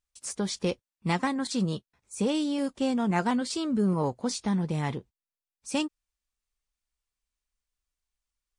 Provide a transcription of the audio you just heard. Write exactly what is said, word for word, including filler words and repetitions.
筆として、長野市に、声優系の長野新聞を起こしたのである。